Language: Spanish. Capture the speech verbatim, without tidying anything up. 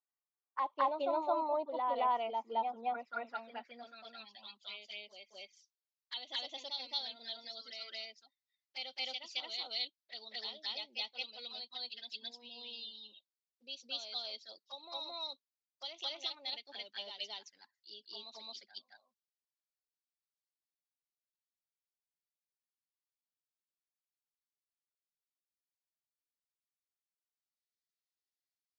Aquí no Aquí no son son muy muy populares populares las las las uñas uñas fresas, fresas, casi no se conocen, entonces, pues, a veces a veces he pensado en poner un negocio sobre eso, pero pero quisiera saber, preguntar, ya que por lo menos aquí no es muy visto eso, ¿cómo, cuál es la manera correcta de pegársela y cómo se quita?